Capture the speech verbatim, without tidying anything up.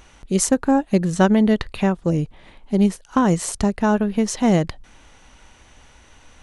Isaka examined it carefully, and his eyes stuck out of his head.